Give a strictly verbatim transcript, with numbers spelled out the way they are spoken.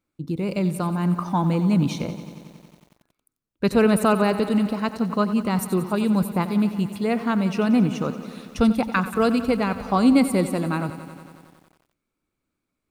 میگیره الزاماً کامل نمیشه. به طور مثال باید بدونیم که حتی گاهی دستورهای مستقیم هیتلر هم اجرا نمیشد، چون که افرادی که در پایین سلسله مراتب